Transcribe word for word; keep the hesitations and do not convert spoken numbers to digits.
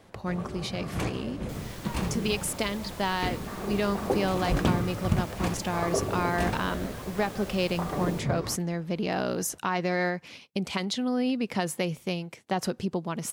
porn cliche free, to the extent that we don't feel like our Make Love Not Porn stars are um, replicating porn tropes in their videos, either intentionally because they think that's what people want to